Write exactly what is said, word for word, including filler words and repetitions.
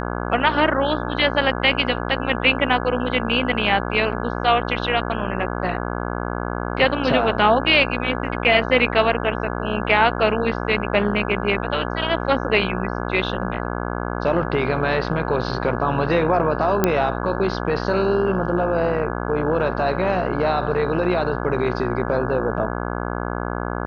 और ना हर रोज मुझे ऐसा लगता है कि जब तक मैं ड्रिंक ना करूं मुझे नींद नहीं आती है और गुस्सा और चिड़चिड़ापन होने लगता है। क्या तुम मुझे अच्छा। बताओगे कि मैं इससे कैसे रिकवर कर सकूं, क्या करूं इससे निकलने के लिए? मैं तो अच्छी तरह फंस गई हूँ इस सिचुएशन में। चलो ठीक है, मैं इसमें कोशिश करता हूँ। मुझे एक बार बताओगे आपका कोई स्पेशल मतलब है, कोई वो रहता है क्या, या आप रेगुलर ही आदत पड़ गई इस चीज की? पहले तो ये बताओ।